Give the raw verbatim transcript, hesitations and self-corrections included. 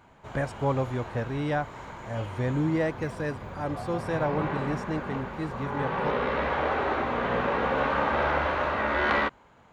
best goal of your career. Uh, Veluyeke says, I'm so sad I won't be listening. Can you please give me a call?